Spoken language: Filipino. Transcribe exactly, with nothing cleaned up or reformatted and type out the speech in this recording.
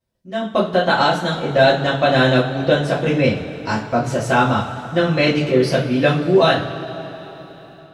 ng pagtataas ng edad ng pananagutan sa krimen at pagsasama ng Medicare sa bilangguan.